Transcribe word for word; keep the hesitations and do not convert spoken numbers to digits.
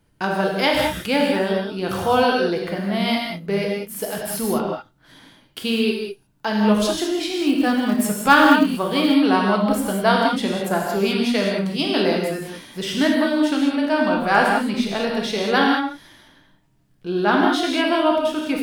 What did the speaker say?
אבל איך גבר יכול לקנא בצעצוע? כי אני לא חושבת שמישהי מאיתנו מצפה מגברים לעמוד בסטנדרטים של הצעצועים שהם מגיעים אליהם. זה, זה שני דברים שונים לגמרי, ואז נשאלת השאלה, למה שגבר לא פשוט יפ...